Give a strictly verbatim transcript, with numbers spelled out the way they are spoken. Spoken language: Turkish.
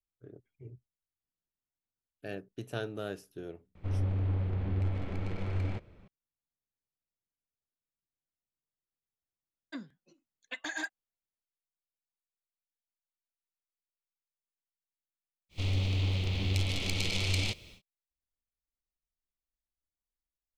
Evet, bir tane daha istiyorum.